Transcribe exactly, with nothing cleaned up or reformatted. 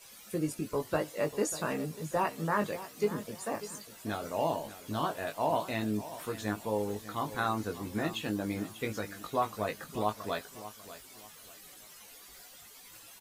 for these people. But at this time, that magic didn't exist. Not at all. Not at all. And, for example, compounds, as we've mentioned, I mean, things like clock-like, block-like,